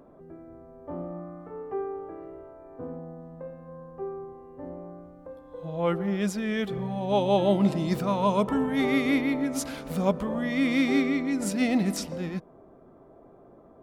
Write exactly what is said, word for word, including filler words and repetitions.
Or is it only the breeze, the breeze in its lips?